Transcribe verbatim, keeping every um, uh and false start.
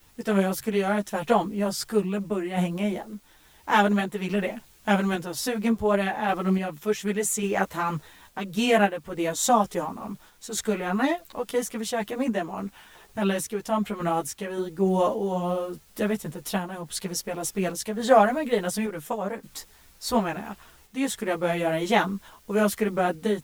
Utan vad jag skulle göra tvärtom. Jag skulle börja hänga igen. Även om jag inte ville det. Även om jag inte var sugen på det. Även om jag först ville se att han agerade på det jag sa till honom. Så skulle jag, nej, okej, ska vi käka middag imorgon? Eller ska vi ta en promenad? Ska vi gå och, jag vet inte, träna ihop? Ska vi spela spel? Ska vi göra de här grejerna som vi gjorde förut? Så menar jag. Det skulle jag börja göra igen. Och jag skulle börja dejta